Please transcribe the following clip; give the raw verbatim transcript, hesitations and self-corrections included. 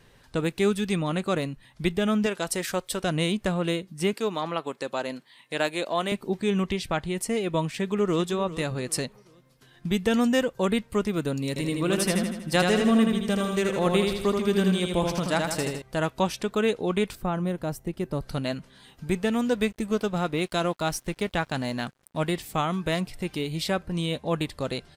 তবে কেউ যদি মনে করেন বিদ্যানন্দের কাছে স্বচ্ছতা নেই, তাহলে যে কেউ মামলা করতে পারেন। এর আগে অনেক উকিল নোটিশ পাঠিয়েছে এবং সেগুলোরও জবাব দেওয়া হয়েছে। বিদ্যানন্দের অডিট প্রতিবেদন নিয়ে তিনি বলেছেন, যাদের মনে বিদ্যানন্দের অডিট প্রতিবেদন নিয়ে প্রশ্ন জাগছে তারা কষ্ট করে অডিট ফার্মের কাছ থেকে তথ্য নেন। বিদ্যানন্দ ব্যক্তিগতভাবে কারো কাছ থেকে টাকা নেয় না। অডিট ফার্ম ব্যাংক থেকে হিসাব নিয়ে অডিট করে।